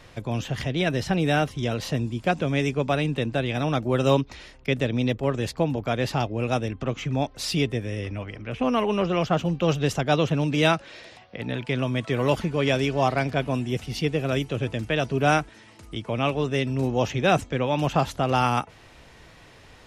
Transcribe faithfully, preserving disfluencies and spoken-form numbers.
la Consejería de Sanidad y al sindicato médico para intentar llegar a un acuerdo que termine por desconvocar esa huelga del próximo siete de noviembre. Son algunos de los asuntos destacados en un día en el que en lo meteorológico, ya digo, arranca con diecisiete graditos de temperatura y con algo de nubosidad, pero vamos hasta la